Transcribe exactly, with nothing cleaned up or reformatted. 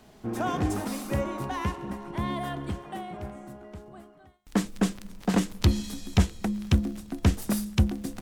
Talk to me, baby.